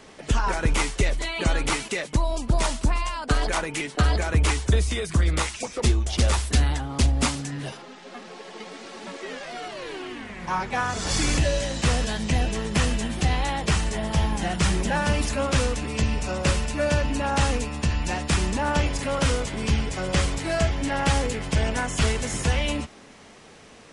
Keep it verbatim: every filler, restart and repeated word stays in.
Gotta get, get, gotta get, get. Boom, boom, proud. Gotta get, gotta get. This year's remix. Future sound. I got a feeling that I never really had it down. That tonight's gonna be a good night. That tonight's gonna be a good night. And I say the same.